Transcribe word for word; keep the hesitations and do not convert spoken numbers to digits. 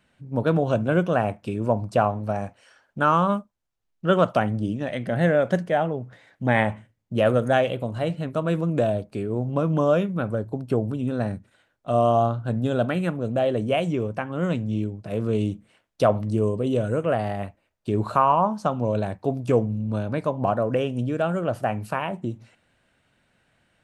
một cái mô hình nó rất là kiểu vòng tròn và nó rất là toàn diện, rồi em cảm thấy rất là thích cái đó luôn. Mà dạo gần đây em còn thấy thêm có mấy vấn đề kiểu mới mới mà về côn trùng, ví dụ như là ờ, hình như là mấy năm gần đây là giá dừa tăng lên rất là nhiều, tại vì trồng dừa bây giờ rất là kiểu khó, xong rồi là côn trùng mà mấy con bọ đầu đen ở dưới đó rất là tàn phá chị.